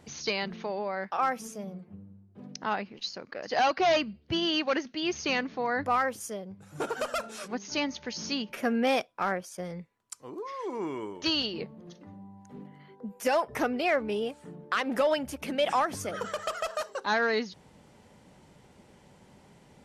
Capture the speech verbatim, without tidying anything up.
stand for? Arson. Oh, you're so good. Okay, B. What does B stand for? Barson. What stands for C? Commit arson. Ooh. D. Don't come near me. I'm going to commit arson. I raised